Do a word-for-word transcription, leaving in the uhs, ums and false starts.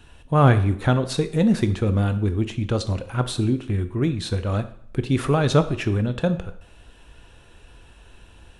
Why, you cannot say anything to a man with which he does not absolutely agree, said I, but he flies up at you in a temper.